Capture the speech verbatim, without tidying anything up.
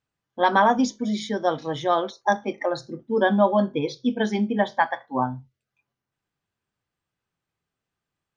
La mala disposició dels rajols ha fet que l'estructura no aguantés i presenti l'estat actual.